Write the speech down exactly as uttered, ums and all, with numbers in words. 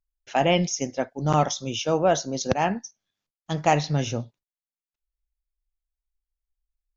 La diferència entre conhorts més joves i més grans encara és major.